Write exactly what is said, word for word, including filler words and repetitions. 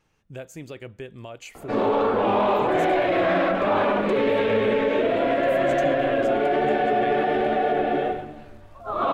That seems like a bit much for, for this kind of